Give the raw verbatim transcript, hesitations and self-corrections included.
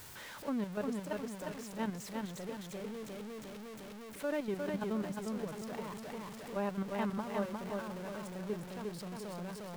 Och nu var det strax hennes första riktiga jul. Förra julen hade hon mest svårt att äta. Och även om Emma var den allra bästa julklapp som Sara